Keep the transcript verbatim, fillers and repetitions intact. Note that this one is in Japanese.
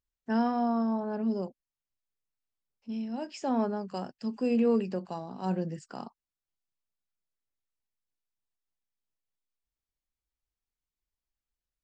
ああ、なるほど。えー、脇さんはなんか得意料理とかはあるんですか？